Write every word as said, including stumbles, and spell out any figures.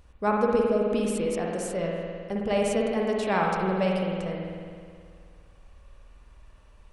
Rub the pickled pieces at the sieve and place it and the trout in a baking tin.